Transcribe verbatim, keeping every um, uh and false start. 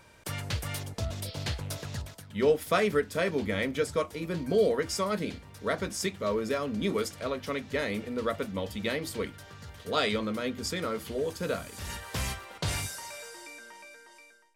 Your favourite table game just got even more exciting. Rapid Sikbo is our newest electronic game in the Rapid multi-game suite. Play on the main casino floor today.